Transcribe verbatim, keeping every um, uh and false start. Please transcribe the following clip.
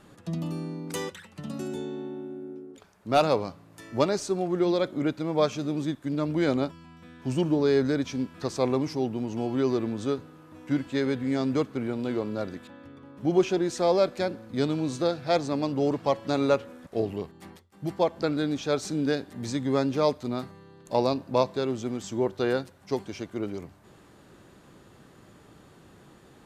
Merhaba. Vanessa Mobilya olarak üretime başladığımız ilk günden bu yana huzur dolu evler için tasarlamış olduğumuz mobilyalarımızı Türkiye ve dünyanın dört bir yanına gönderdik. Bu başarıyı sağlarken yanımızda her zaman doğru partnerler oldu. Bu partnerlerin içerisinde bizi güvence altına alan Bahtiyar Özdemir Sigorta'ya çok teşekkür ediyorum.